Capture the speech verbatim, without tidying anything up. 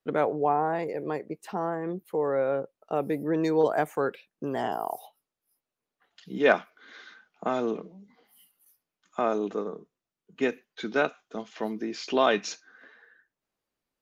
about why it might be time for a, a big renewal effort now. Yeah, I'll, I'll uh, get to that from these slides.